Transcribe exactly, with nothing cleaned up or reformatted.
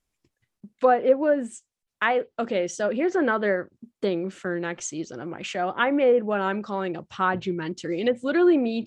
but it was, I, okay, so here's another thing for next season of my show. I made what I'm calling a podumentary, and it's literally me